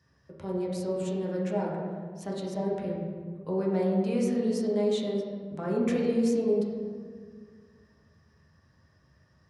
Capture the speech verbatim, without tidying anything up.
upon the absorption of a drug, such as opium, or we may induce hallucinations by introducing